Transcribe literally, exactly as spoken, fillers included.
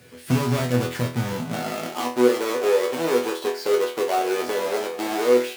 feels like an electronic uh, operator or any logistics service provider is in one of the worst